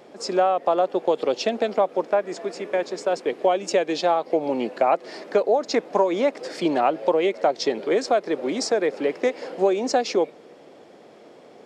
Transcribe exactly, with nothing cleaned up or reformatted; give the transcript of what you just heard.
La Palatul Cotroceni pentru a purta discuții pe acest aspect. Coaliția deja a comunicat că orice proiect final, proiect accentuez, va trebui să reflecte voința și